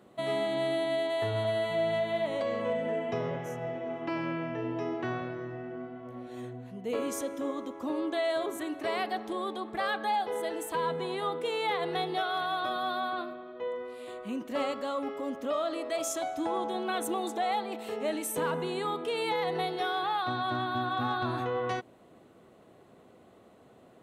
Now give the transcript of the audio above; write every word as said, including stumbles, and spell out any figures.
Deixa tudo com Deus, entrega tudo pra Deus, Ele sabe o que é melhor. Entrega o controle, deixa tudo nas mãos dele, Ele sabe o que é melhor.